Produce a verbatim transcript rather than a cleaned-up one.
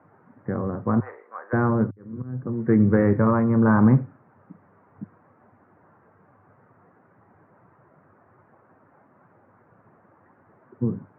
kiểu là quan hệ ngoại giao rồi kiếm công trình về cho anh em làm ấy. Ui.